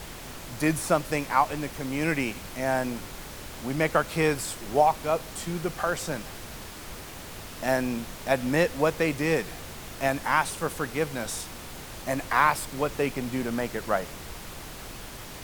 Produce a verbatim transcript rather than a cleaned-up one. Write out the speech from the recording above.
did something out in the community and we make our kids walk up to the person and admit what they did and ask for forgiveness and ask what they can do to make it right.